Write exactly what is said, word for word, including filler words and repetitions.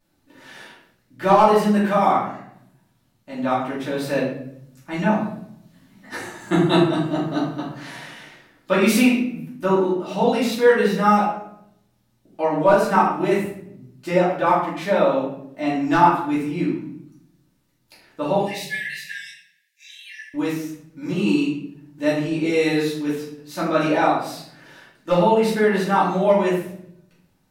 God is in the car. And Doctor Cho said, I know. But you see, the Holy Spirit is not, or was not with Doctor Cho and not with you. The Holy Spirit is not with me than he is with somebody else. The Holy Spirit is not more with